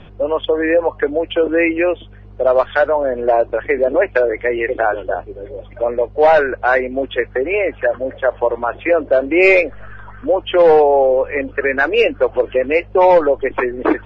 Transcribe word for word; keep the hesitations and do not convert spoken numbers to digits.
no nos olvidemos que muchos de ellos trabajaron en la tragedia nuestra de Calle Salta, con lo cual hay mucha experiencia, mucha formación también, mucho entrenamiento, porque en esto lo que se necesita